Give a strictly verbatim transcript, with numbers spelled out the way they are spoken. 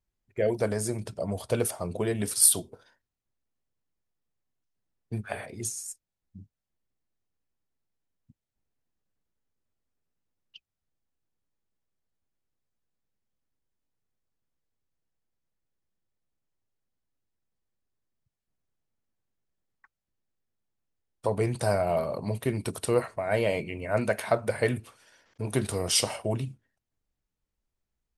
الجودة لازم تبقى مختلفة عن كل اللي في السوق. بحيث طب انت ممكن تقترح معايا، يعني عندك حد حلو ممكن ترشحه لي؟